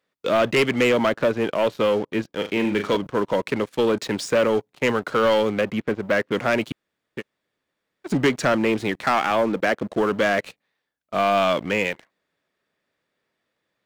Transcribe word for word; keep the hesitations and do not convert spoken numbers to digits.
Uh, David Mayo, my cousin, also is in the COVID protocol. Kendall Fuller, Tim Settle, Cameron Curl in that defensive backfield. Heineke. Some big-time names in here. Kyle Allen, the backup quarterback. Uh, man.